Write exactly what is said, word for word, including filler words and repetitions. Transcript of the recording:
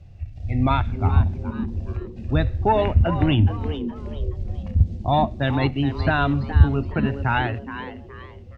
in Moscow with full agreement. Oh, there may be some who will criticize